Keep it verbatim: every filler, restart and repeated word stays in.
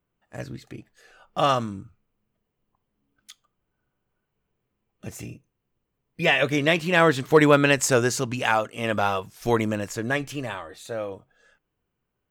as we speak. Um, let's see. Yeah, okay, nineteen hours and forty-one minutes, so this will be out in about forty minutes, so nineteen hours. So